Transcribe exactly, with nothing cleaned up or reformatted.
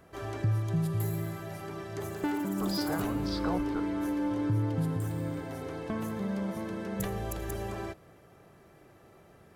Sound sculptor.